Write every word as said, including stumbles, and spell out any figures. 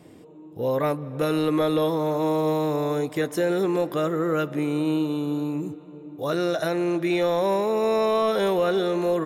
ورب الملائكة المقربين والأنبياء والمرسلين